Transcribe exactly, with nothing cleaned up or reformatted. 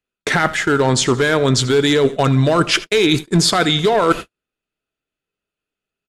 captured on surveillance video on March eighth inside a yard